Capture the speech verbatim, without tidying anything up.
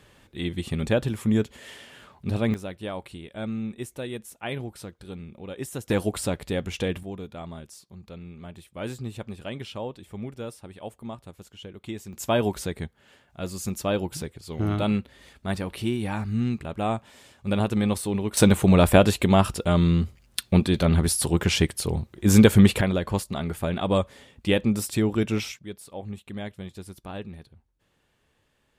ewig hin und her telefoniert und hat dann gesagt, ja, okay, ähm, ist da jetzt ein Rucksack drin oder ist das der Rucksack, der bestellt wurde damals? Und dann meinte ich, weiß ich nicht, ich habe nicht reingeschaut, ich vermute das, habe ich aufgemacht, habe festgestellt, okay, es sind zwei Rucksäcke. Also es sind zwei Rucksäcke, so. Ja. Und dann meinte er, okay, ja, hm, bla bla. Und dann hat er mir noch so ein Rücksendeformular fertig gemacht, ähm, und dann habe ich es zurückgeschickt, so. Es sind ja für mich keinerlei Kosten angefallen, aber die hätten das theoretisch jetzt auch nicht gemerkt, wenn ich das jetzt behalten hätte.